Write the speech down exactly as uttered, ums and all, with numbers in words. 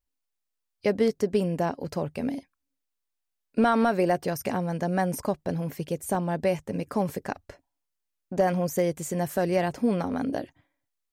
Jag byter binda och torkar mig. Mamma vill att jag ska använda menskoppen hon fick i ett samarbete med Comfy Cup. Den hon säger till sina följare att hon använder.